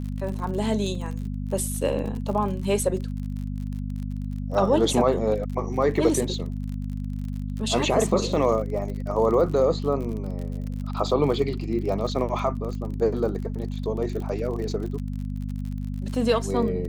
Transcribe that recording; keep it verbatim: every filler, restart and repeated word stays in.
كانت عاملاها ليه يعني، بس طبعا هي سابته. اه أو اللي هو اسمه ماي... سابها، آه، ما- مايك هي اللي سابته، باتنسون. مش انا مش عارفة عارف اسمه اصلا، إيه. هو يعني هو الواد ده اصلا آه، حصل له مشاكل كتير، يعني اصلا هو حب اصلا بيلا اللي كانت في تولايت في الحقيقة وهي سابته. بتدي و أصلا